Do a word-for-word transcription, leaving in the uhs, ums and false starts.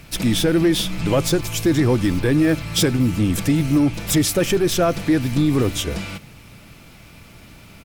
Servis dvacet čtyři hodin denně, sedm dní v týdnu, tři sta šedesát pět dní v roce.